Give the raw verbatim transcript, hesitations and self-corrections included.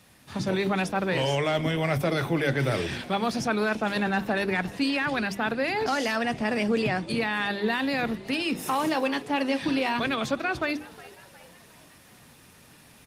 José Luis, buenas tardes. Hola, muy buenas tardes, Julia, ¿qué tal? Vamos a saludar también a Nazaret García, buenas tardes. Hola, buenas tardes, Julia. Y a Lale Ortiz. Hola, buenas tardes, Julia. Bueno, vosotras vais...